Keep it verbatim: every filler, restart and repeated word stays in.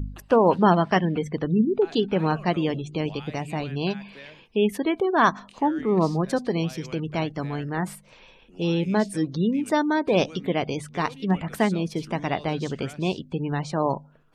と、まあわかるんですけど、耳で聞いてもわかるようにしておいてくださいね。えー、それでは本文をもうちょっと練習してみたいと思います。えー、まず、銀座までいくらですか？今たくさん練習したから大丈夫ですね。行ってみましょう。